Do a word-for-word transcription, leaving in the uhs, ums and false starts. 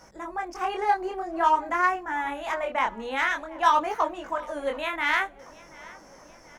แล้วมันใช่เรื่องที่มึงยอมได้ไหมอะไรแบบนี้มึงยอมให้เขามีคนอื่นเนี่ยนะ